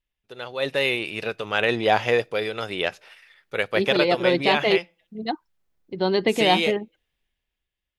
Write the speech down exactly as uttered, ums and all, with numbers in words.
unas vueltas y, y retomar el viaje después de unos días. Pero después que Híjole, y retomé el aprovechaste, viaje, ¿no? ¿Y dónde te sí, quedaste?